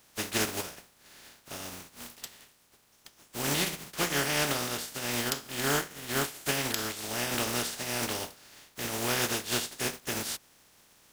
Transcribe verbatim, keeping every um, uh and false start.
a good way. Um, when you put your hand on this thing, your your your fingers land on this handle in a way that just it,